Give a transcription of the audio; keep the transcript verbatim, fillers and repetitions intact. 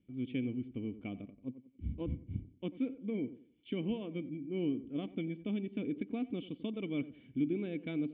звичайно, виставив кадр. От, от, оце, ну, чого, ну, раптом ні з того, ні з цього. І це класно, що Содерберг, людина, яка